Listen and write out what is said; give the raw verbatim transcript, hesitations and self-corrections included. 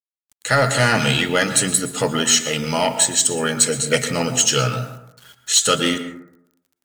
Kawakami went in to publish a Marxist-oriented economics journal, studied